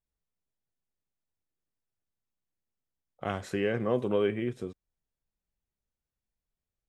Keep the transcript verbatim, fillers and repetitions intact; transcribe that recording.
Así es, ¿no? Tú lo dijiste.